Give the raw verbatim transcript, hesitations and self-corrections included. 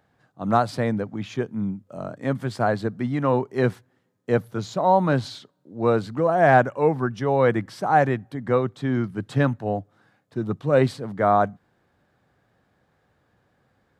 I'm not saying that we shouldn't uh, emphasize it, but you know, if if the psalmist was glad, overjoyed, excited to go to the temple, to the place of God,